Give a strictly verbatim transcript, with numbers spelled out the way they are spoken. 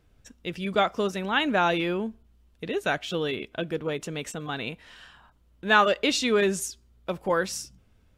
If you got closing line value, it is actually a good way to make some money. Now, the issue is, of course,